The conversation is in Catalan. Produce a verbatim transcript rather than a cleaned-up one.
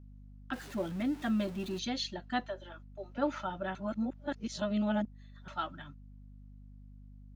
Actualment també dirigeix la Càtedra Pompeu Fabra a Fabra.